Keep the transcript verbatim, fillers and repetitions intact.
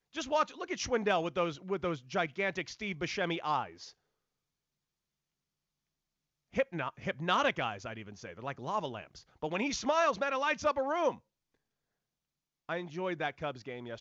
Just watch. Look at Schwindel with those with those gigantic Steve Buscemi eyes. Hypno- hypnotic eyes, I'd even say. They're like lava lamps. But when he smiles, man, it lights up a room. I enjoyed that Cubs game yesterday.